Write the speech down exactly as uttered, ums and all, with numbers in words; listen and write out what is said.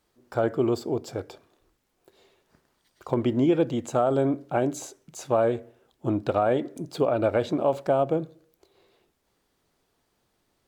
Calculus O Z. Kombiniere die Zahlen eins, zwei und drei zu einer Rechenaufgabe.